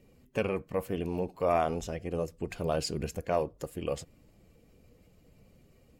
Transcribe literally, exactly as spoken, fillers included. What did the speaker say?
Terror-profiilin mukaan sä kirjoitat buddhalaisuudesta kautta filosofiaa.